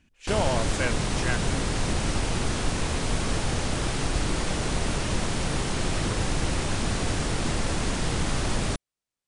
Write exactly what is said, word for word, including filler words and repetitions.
Sure, says Jack.